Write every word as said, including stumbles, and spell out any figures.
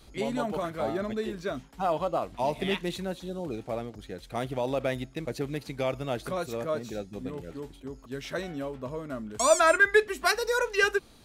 Eğiliyorum kanka, yanımda eğileceksin. Ha o kadar. Ultimate Mash'ini açınca ne oluyordu? Param yokmuş gerçi. Kanki vallahi ben gittim. Kaçabilmek için gardını açtım. Kaç kaç. Biraz yok yok yok. Yaşayın ya, daha önemli. Aa mermim bitmiş, ben de diyorum diye adım.